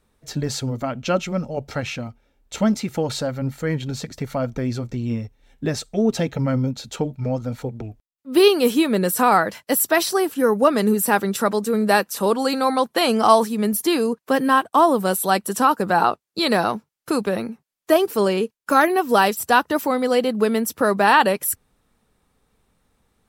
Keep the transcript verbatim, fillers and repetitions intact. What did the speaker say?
to listen without judgment or pressure, twenty-four seven, three hundred sixty-five days of the year. Let's all take a moment to talk more than football. Being a human is hard, especially if you're a woman who's having trouble doing that totally normal thing all humans do, but not all of us like to talk about. You know, pooping. Thankfully, Garden of Life's doctor-formulated women's probiotics